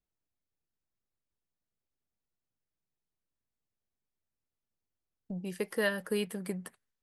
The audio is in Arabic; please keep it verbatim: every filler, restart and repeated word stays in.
دي فكرة كريتيف جدا.